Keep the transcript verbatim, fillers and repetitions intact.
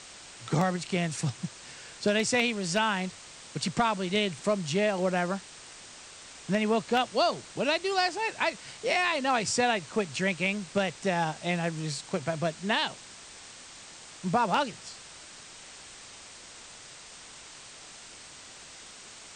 garbage cans full. So they say he resigned, which he probably did from jail or whatever. And then he woke up. Whoa, what did I do last night? I yeah, I know I said I'd quit drinking, but uh, and I just quit. But no, I'm Bob Huggins.